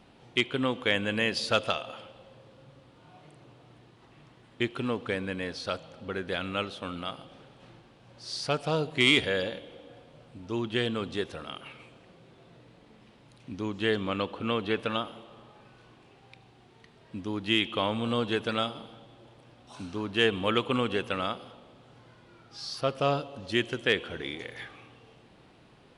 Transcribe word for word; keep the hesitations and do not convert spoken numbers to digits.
ਇੱਕ ਨੂੰ ਕਹਿੰਦੇ ਨੇ ਸਤਾ, ਇੱਕ ਨੂੰ ਕਹਿੰਦੇ ਨੇ ਸਤ। ਬੜੇ ਧਿਆਨ ਨਾਲ ਸੁਣਨਾ। ਸਤਾ ਕੀ ਹੈ? ਦੂਜੇ ਨੂੰ ਜਿੱਤਣਾ, ਦੂਜੇ ਮਨੁੱਖ ਨੂੰ ਜਿੱਤਣਾ, ਦੂਜੀ ਕੌਮ ਨੂੰ ਜਿੱਤਣਾ, ਦੂਜੇ ਮੁਲਕ ਨੂੰ ਜਿੱਤਣਾ। ਸਤਾ ਜਿੱਤ 'ਤੇ ਖੜੀ ਹੈ।